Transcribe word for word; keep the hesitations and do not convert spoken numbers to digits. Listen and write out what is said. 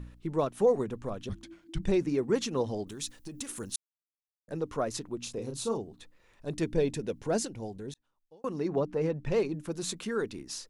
He brought forward a project to pay the original holders the difference and the price at which they had sold, and to pay to the present holders only what they had paid for the securities.